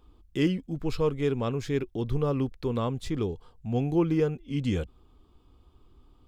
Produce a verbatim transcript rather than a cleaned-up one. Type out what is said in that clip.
এই উপসর্গের মানুষের অধুনা লুপ্ত নাম ছিল মঙ্গোলিয়ান ইডিয়ট।